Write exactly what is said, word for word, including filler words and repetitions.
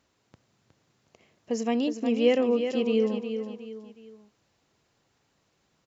позвонить неверову кириллу